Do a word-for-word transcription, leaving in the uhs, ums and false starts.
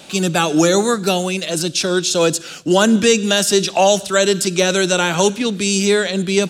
talking about where we're going as a church. So it's one big message all threaded together that I hope you'll be here and be a